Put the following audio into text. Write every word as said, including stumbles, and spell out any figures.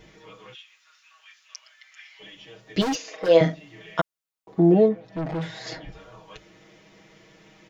Песня Амунгус.